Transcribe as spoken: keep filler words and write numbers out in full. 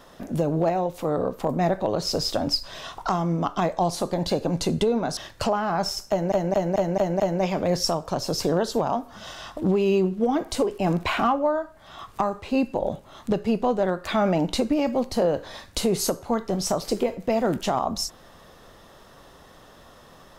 the well for, for medical assistance. Um, I also can take them to Dumas class, and and, and, and, and, and they have A S L classes here as well. We want to empower our people, the people that are coming, to be able to, to support themselves, to get better jobs.